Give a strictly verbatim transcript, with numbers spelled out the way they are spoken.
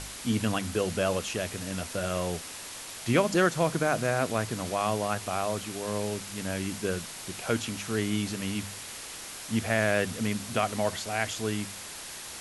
even like Bill Belichick in the N F L. Do y'all ever talk about that, like in the wildlife biology world? You know, the the coaching trees. I mean, you've, you've had, I mean, Doctor Marcus Lashley